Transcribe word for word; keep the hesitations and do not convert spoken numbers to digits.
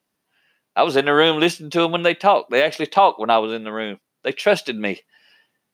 I was in the room listening to them when they talked. They actually talked when I was in the room. They trusted me.